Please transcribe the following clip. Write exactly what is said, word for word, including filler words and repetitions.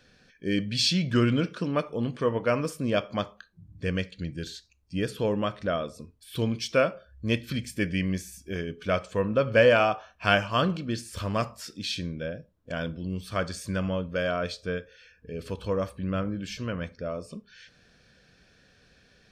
Bir şeyi görünür kılmak, onun propagandasını yapmak demek midir diye sormak lazım. Sonuçta Netflix dediğimiz e, platformda veya herhangi bir sanat işinde, yani bunun sadece sinema veya işte e, fotoğraf bilmem ne düşünmemek lazım.